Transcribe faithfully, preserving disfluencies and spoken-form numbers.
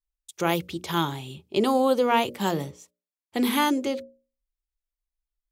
stripy tie in all the right colours, and handed